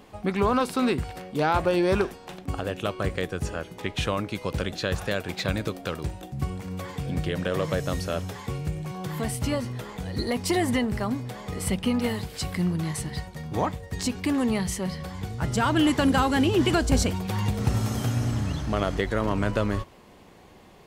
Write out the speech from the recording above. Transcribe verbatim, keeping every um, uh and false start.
మీకు లోన్ వస్తుంది యాభై వేలు. అది ఎట్లా పైకి అవుతుంది సార్? రిక్షాకి కొత్త రిక్షా ఇస్తే ఆ రిక్షానే తొక్కుతాడు. ఇంకేం డెవలప్ అవుతాం sir? First year lecturers didn't come, second year chicken గున్యా sir. What? Chicken గున్యా sir. ఆ జాబులు నీతో కావు కానీ ఇంటికి వచ్చేసాయి. మన దగ్గర అమ్మేద్దామే.